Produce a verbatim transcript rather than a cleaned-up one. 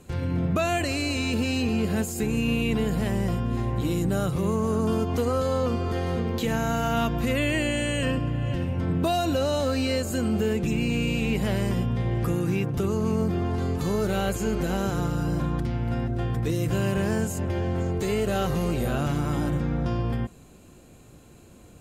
बड़ी ही हसीन है ये ना हो तो क्या फिर, बोलो ये जिंदगी है कोई तो हो राज़दार, बेगरज तेरा हो यार।